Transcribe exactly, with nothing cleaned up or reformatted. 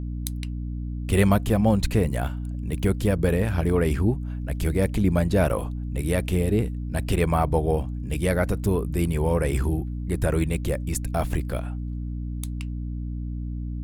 Kirima kia Mount Kenya nikio kia mbere hari uraihu na kio gia Kilimanjaro ni gia keri na Kirima Mbogo ni gia gatatu thiini wa uraihu gitaru-ini kia East Africa.